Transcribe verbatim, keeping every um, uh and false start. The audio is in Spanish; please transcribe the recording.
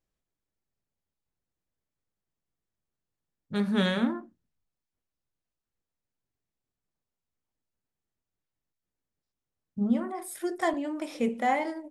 Ujú. Ni una fruta ni un vegetal.